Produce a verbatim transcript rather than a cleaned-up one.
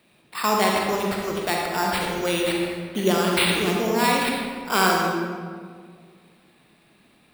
how that's going to affect us in ways beyond sea level rise. Um,